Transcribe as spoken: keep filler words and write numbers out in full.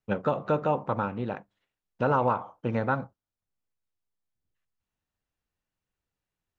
แบบก็ก็ก็ประมาณนี้แหละแล้วเราอ่ะเป็นไงบ้าง